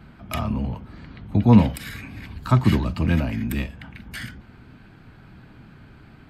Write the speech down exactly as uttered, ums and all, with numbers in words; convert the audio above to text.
あの、ここの角度が取れないんで、